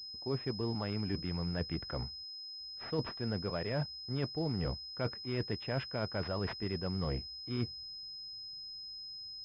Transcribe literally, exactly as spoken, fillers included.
Кофе был моим любимым напитком. Собственно говоря, не помню, как и эта чашка оказалась передо мной, и...